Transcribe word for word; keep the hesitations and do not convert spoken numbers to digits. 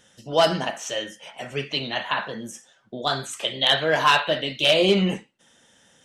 One that says everything that happens once can never happen again.